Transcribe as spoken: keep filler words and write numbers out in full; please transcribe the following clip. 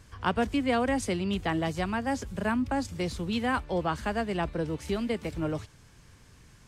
A partir de ahora se limitan las llamadas rampas de subida o bajada de la producción de tecnología.